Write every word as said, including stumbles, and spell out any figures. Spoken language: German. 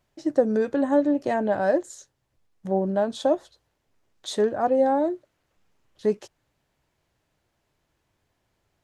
Bezeichnet der Möbelhandel gerne als Wohnlandschaft, Chillareal, Rec